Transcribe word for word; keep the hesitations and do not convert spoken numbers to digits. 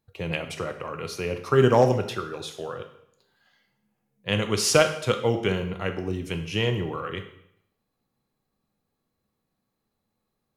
abstract artists. They had created all the materials for it. And it was set to open, I believe, in January.